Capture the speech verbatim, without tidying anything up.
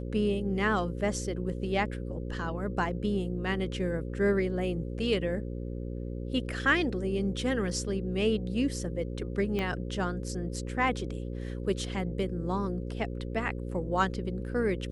being now vested with theatrical power by being manager of Drury Lane Theatre, he kindly and generously made use of it to bring out Jonson's tragedy, which had been long kept back for want of encouragement.